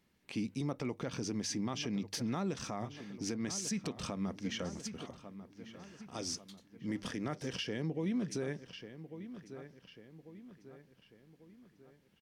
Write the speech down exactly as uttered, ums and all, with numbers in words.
כי אם אתה לוקח איזו משימה שניתנה לך, זה מסית אותך מהפגישה עם עצמך. אז מבחינת איך שהם רואים את זה,